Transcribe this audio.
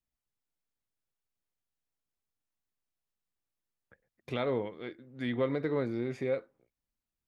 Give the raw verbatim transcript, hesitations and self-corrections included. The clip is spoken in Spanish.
Claro, eh, igualmente como yo decía.